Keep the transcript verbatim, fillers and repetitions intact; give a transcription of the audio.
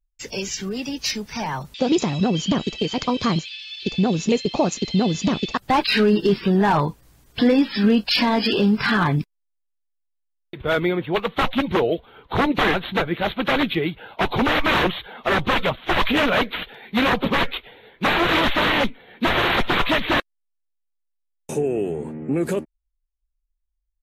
is really too pale. The missile knows now it is at all times. It knows this because it knows now it. Battery is low. Please recharge in time. Birmingham, if you want the fucking brawl, come down to Snevic Hospitality, I'll come out my house and I'll break your fucking legs, you little prick! Now what do you say? Now what do you fucking say?